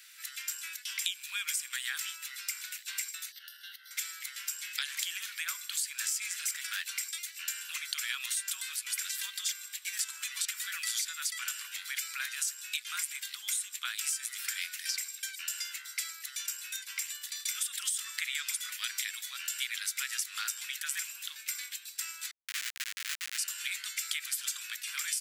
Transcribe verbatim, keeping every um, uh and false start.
Inmuebles en Miami. Alquiler de autos en las Islas Caimán. Monitoreamos todas nuestras fotos y descubrimos que fueron usadas para promover playas en más de doce países diferentes. Nosotros solo queríamos probar que Aruba tiene las playas más bonitas del mundo. Descubriendo que nuestros competidores